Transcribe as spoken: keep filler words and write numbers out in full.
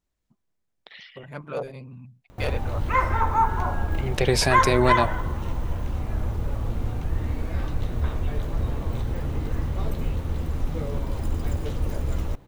Por ejemplo, en qué área trabajas. Interesante, bueno.